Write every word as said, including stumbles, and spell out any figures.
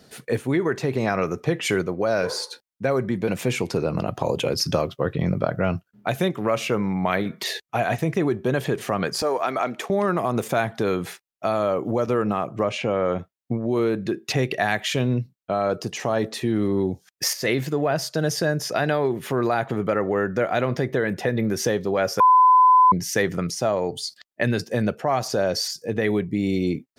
if we were taking out of the picture the West, that would be beneficial to them. And I apologize, the dog's barking in the background. I think Russia might, I, I think they would benefit from it. So I'm I'm torn on the fact of uh, whether or not Russia would take action uh, to try to save the West in a sense. I know, for lack of a better word, I don't think they're intending to save the West, to save themselves. And the, in the process, they would be